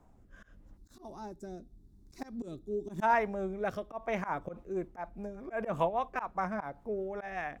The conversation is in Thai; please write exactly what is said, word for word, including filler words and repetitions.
เขาอาจจะแค่เบื่อกูก็ได้มึงแล้วเขาก็ไปหาคนอื่นแป๊บนึงแล้วเดี๋ยวเขาก็กลับมาหากูแหละ